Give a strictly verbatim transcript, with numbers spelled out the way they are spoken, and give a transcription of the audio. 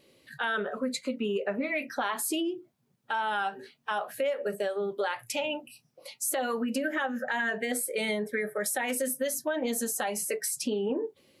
um, which could be a very classy uh, outfit with a little black tank. So we do have uh, this in three or four sizes. This one is a size sixteen.